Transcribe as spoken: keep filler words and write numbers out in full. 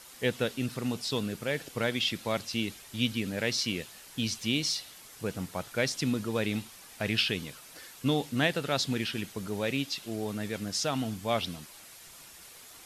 Это информационный проект правящей партии «Единая Россия». И здесь, в этом подкасте, мы говорим о решениях. Но на этот раз мы решили поговорить о, наверное, самом важном.